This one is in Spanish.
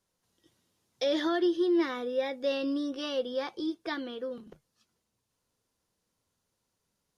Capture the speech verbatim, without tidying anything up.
Es originaria de Nigeria y Camerún.